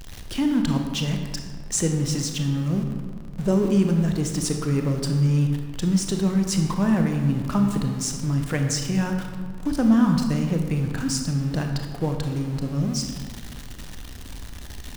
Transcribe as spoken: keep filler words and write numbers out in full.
"Cannot object," said Missus General, "though even that is disagreeable to me, to Mister Dorrit's inquiring in confidence of my friends here what amount they have been accustomed at quarterly intervals."